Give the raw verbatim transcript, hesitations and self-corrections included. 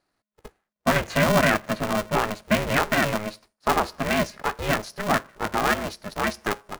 Politsei uurijate sõnul plaanis Bell'i abiellumist, samas ta mees Ian Stewart aga valmistus naist tapma.